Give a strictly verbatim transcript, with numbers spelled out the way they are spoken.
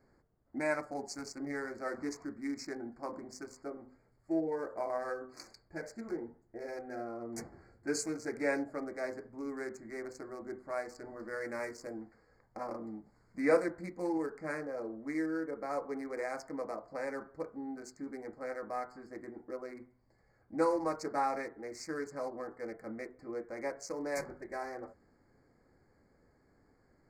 manifold system here is our distribution and pumping system for our P E X tubing. And um, this was, again, from the guys at Blue Ridge, who gave us a real good price and were very nice. And um, the other people were kind of weird about when you would ask them about planter, putting this tubing in planter boxes. They didn't really know much about it, and they sure as hell weren't going to commit to it. I got so mad with the guy on the